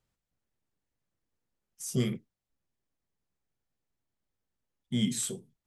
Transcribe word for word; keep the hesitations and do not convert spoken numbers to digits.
Sim, isso.